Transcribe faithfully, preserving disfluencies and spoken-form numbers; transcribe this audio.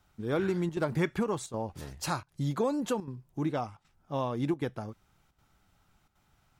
열린민주당 대표로서 네. 자 이건 좀 우리가 어, 이루겠다.